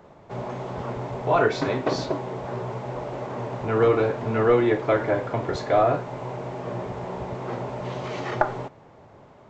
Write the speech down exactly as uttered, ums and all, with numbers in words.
Water snakes. Nerodia, Nerodia clarka comprascata.